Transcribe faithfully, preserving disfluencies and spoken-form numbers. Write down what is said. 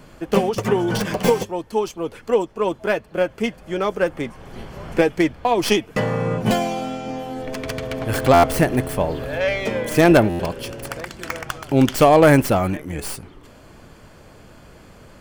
Toastbrot, Toastbrot, Toastbrot, Brot, Brot, bread, Brad Pitt, you know Brad Pitt? Brad Pitt, oh shit! Ich glaube, es hat ihnen gefallen. Sie haben ihm geklatscht. Und zahlen haben sie auch nicht müssen.